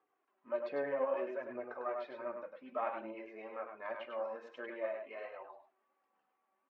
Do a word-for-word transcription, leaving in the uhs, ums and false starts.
Material is in the collection of the Peabody Museum of Natural History at Yale.